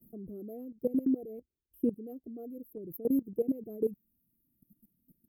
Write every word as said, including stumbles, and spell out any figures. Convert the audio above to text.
खांबा मळ्याक गेले मरे शिगम्याक मागीर फरफरीत गेले गाडयेक